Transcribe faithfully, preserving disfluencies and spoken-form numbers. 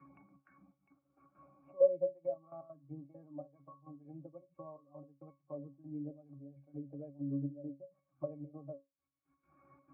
তো এখান থেকে আমরা জিঙ্কের মার্কেট পারফরম্যান্স দেখে নিতে পারি। তো আমরা দেখতে পাচ্ছি সর্বোচ্চ জিঙ্কের মার্কেট বিয়ারিশ ট্রেন্ডে হিসেবে এখন দুদিন দাঁড়িয়েছে মার্কেট নিউট্রাল